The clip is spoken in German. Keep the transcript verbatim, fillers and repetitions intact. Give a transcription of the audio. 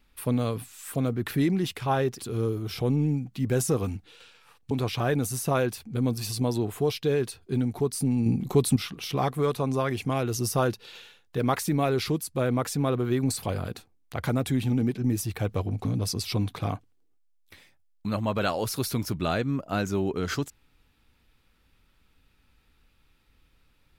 von der, von der Bequemlichkeit äh, schon die besseren. Unterscheiden. Es ist halt, wenn man sich das mal so vorstellt, in einem kurzen, kurzen Schlagwörtern, sage ich mal, das ist halt der maximale Schutz bei maximaler Bewegungsfreiheit. Da kann natürlich nur eine Mittelmäßigkeit bei rumkommen, das ist schon klar. Um nochmal bei der Ausrüstung zu bleiben, also äh, Schutz